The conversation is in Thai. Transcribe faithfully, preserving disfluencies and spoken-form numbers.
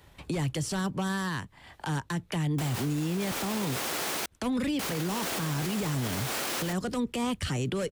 อยากจะทราบว่าอาการแบบนี้เนี่ยต้องต้องรีบไปลอกตาหรือยังแล้วก็ต้องแก้ไขด้วย